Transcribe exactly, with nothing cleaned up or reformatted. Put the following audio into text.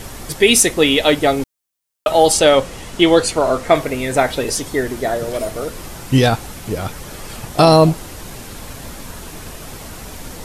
He's basically a young... Also, he works for our company and is actually a security guy or whatever. Yeah, yeah. Um...